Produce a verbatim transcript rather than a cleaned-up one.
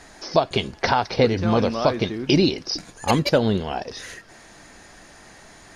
Fucking cock-headed motherfucking lies, idiots. I'm telling lies.